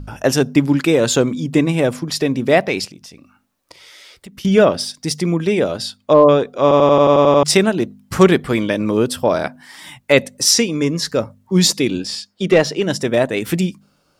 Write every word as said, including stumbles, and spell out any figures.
altså det vulgære, som i denne her fuldstændig hverdagslige ting. Det piger os, det stimulerer os, og, og tænder lidt på det på en eller anden måde, tror jeg. At se mennesker udstilles i deres inderste hverdag, fordi